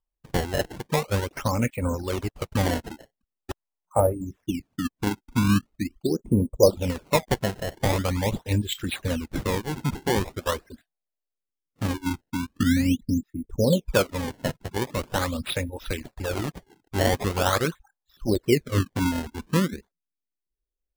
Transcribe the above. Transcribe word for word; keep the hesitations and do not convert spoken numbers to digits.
and electrical, electronic, and related equipment. I E C C fourteen plugs in a supplement found on most industry standard servers and storage devices. I E C C nineteen C twenty-seven receptacles are found on single-phase diodes, wall dividers, switches, or remote recruiters.